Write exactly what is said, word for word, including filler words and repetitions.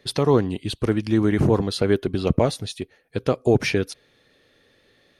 Всесторонней и справедливой реформы Совета Безопасности — это общая цель.